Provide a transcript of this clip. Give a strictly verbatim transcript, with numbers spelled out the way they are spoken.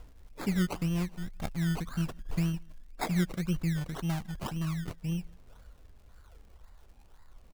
She hates the answer that means a constant pain. She hates everything that is not what that mind is.